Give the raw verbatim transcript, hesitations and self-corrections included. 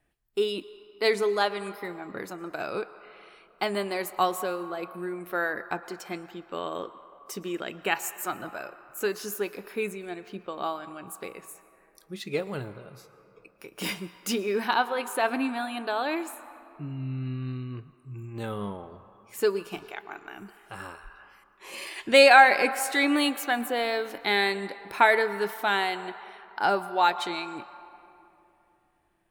eight, there's eleven crew members on the boat. And then there's also, like, room for up to ten people to be, like, guests on the boat. So it's just, like, a crazy amount of people all in one space. We should get one of those. Do you have, like, seventy million dollars? Mm, no. So we can't get one then. Ah. They are extremely expensive, and part of the fun of watching